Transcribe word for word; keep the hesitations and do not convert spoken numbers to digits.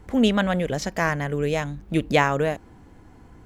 พรุ่งนี้มันวันหยุดราชการนะรู้หรือยังหยุดยาวด้วย